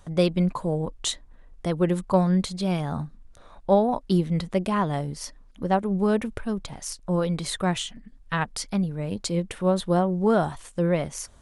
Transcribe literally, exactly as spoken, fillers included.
they'd been caught, they would have gone to jail, or even to the gallows, without a word of protest or indiscretion. At any rate, it was well worth the risk.